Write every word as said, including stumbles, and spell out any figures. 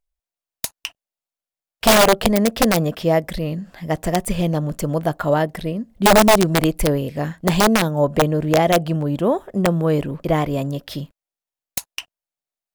Kĩharo kĩnene kĩna nyeki ya green, gatagatĩ hena mũtĩ mũthaka wa green, riũa nĩ riumĩrĩte wega na hena ng'ombe noru ya rangi mũirũ na mwerũ ĩrarĩa nyeki.